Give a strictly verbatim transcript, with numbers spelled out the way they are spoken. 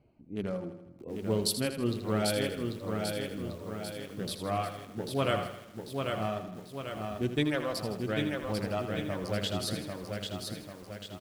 you know, Will Smith was bright, Smith was bright, was bright, Chris Rock, whatever, whatever, whatever. The thing that Russell Brand pointed out that I thought was actually super, was actually super, was actually